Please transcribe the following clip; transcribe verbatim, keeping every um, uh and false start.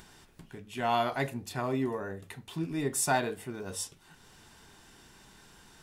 Good job. I can tell you are completely excited for this.